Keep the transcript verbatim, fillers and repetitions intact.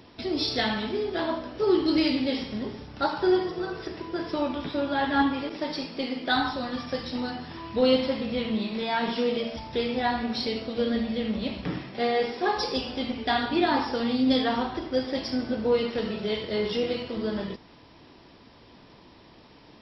Bütün işlemleri rahatlıkla uygulayabilirsiniz. Hastalarımızın sıklıkla sorduğu sorulardan biri saç ektirdikten sonra saçımı boyatabilir miyim veya jöle, sprey herhangi bir şey kullanabilir miyim? Ee, saç ektirdikten bir ay sonra yine rahatlıkla saçınızı boyatabilir, e, jöle kullanabilir.